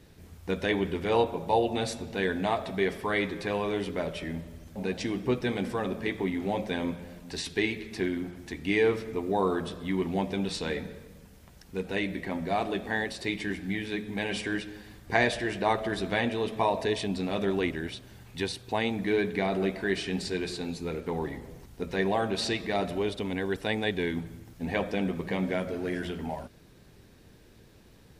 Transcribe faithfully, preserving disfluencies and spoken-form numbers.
that they would develop a boldness, that they are not to be afraid to tell others about you, that you would put them in front of the people you want them to speak, to, to give the words you would want them to say, that they become godly parents, teachers, music ministers, pastors, doctors, evangelists, politicians, and other leaders, just plain good, godly Christian citizens that adore you, that they learn to seek God's wisdom in everything they do and help them to become godly leaders of tomorrow.